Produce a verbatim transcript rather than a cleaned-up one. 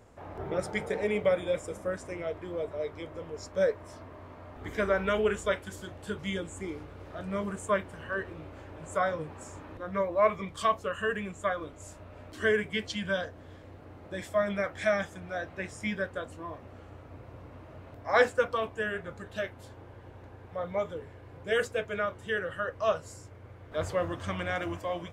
When I speak to anybody, that's the first thing I do. I, I give them respect. Because I know what it's like to, to be unseen. I know what it's like to hurt in, in silence. And I know a lot of them cops are hurting in silence. Pray to get you that they find that path and that they see that that's wrong. I step out there to protect my mother. They're stepping out here to hurt us. That's why we're coming at it with all we